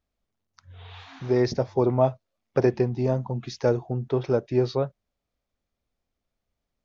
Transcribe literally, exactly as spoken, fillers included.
De esta forma, pretendían conquistar juntos la tierra.